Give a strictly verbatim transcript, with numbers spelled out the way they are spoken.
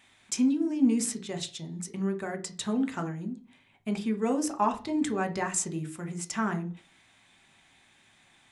continually new suggestions in regard to tone coloring, and he rose often to audacity for his time.